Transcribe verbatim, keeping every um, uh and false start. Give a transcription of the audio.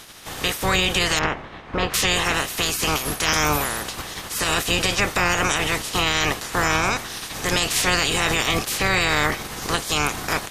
Before you do that, make sure you have it facing downward. So if you did your bottom of your can chrome, then make sure that you have your interior looking up